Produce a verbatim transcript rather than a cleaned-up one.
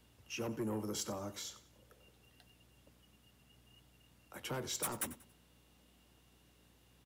jumping over the stalks. I tried to stop him.